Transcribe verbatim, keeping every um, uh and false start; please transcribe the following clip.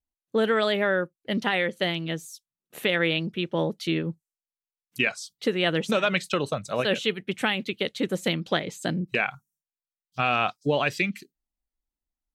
Literally her entire thing is ferrying people to yes to the other side. No, that makes total sense. I like so it. So she would be trying to get to the same place. And yeah. Uh, well, I think